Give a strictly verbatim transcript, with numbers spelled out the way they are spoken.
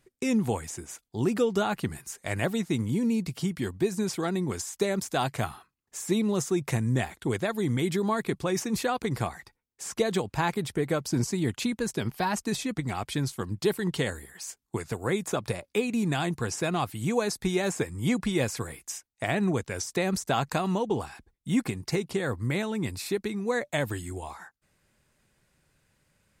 Invoices, legal documents, and everything you need to keep your business running with Stamps dot com. Seamlessly connect with every major marketplace and shopping cart. Schedule package pickups and see your cheapest and fastest shipping options from different carriers, with rates up to eighty-nine percent off U S P S and U P S rates. And with the Stamps dot com mobile app, you can take care of mailing and shipping wherever you are.